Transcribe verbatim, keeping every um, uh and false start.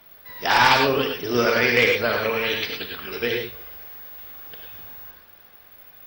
யாரும் இதுவரையிலே இந்த நடவடிக்கை எடுக்கிறது